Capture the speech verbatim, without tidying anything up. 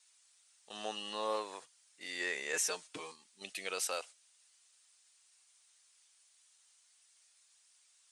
um mundo novo e é sempre muito engraçado.